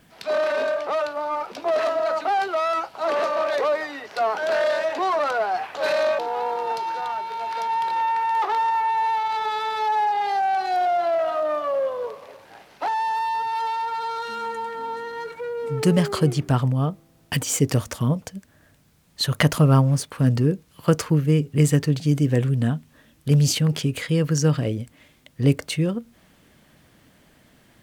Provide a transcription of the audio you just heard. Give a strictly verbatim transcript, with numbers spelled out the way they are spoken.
Deux mercredis par mois, à dix-sept heures trente, sur quatre-vingt-onze point deux, retrouvez les ateliers d'Eva Luna, l'émission qui écrit à vos oreilles. Lecture,